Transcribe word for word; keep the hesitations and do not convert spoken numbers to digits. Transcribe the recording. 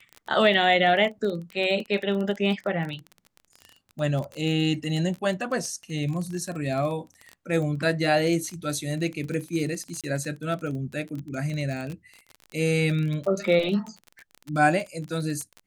Ah, bueno, a ver, ahora tú, ¿qué, qué pregunta tienes para mí? Bueno, eh, teniendo en cuenta pues que hemos desarrollado preguntas ya de situaciones de qué prefieres, quisiera hacerte una pregunta de cultura general. Em, Ok. ¿Vale? Entonces,